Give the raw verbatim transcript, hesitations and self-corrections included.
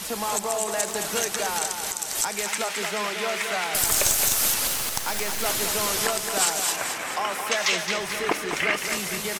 To my role as the good guy, I guess luck is on your side. I guess luck is on your side. All sevens, no sixes, rest easy. Get